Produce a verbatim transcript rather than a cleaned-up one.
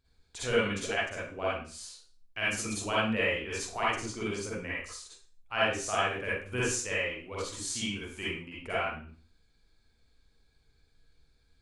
determined to act at once, and since one day is quite as good as the next, I decided that this day was to see the thing begun.